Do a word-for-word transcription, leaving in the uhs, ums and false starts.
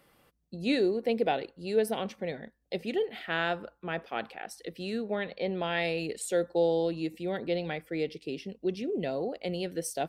you think about it, you as the entrepreneur, if you didn't have my podcast, if you weren't in my circle, if you weren't getting my free education, would you know any of the stuff